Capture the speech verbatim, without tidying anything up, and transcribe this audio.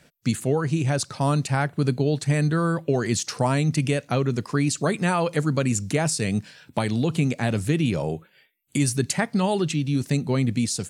before he has contact with a goaltender or is trying to get out of the crease? Right now, everybody's guessing by looking at a video. Is the technology, do you think, going to be su-